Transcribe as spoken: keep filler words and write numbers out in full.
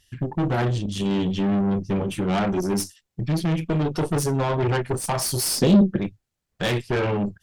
dificuldade de, de me manter motivado, às vezes, e principalmente quando eu estou fazendo algo já que eu faço sempre, né, que eu,